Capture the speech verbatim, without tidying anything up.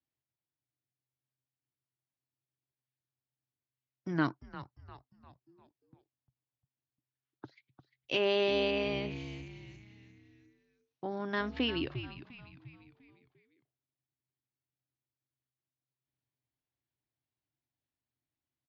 No. Es un anfibio.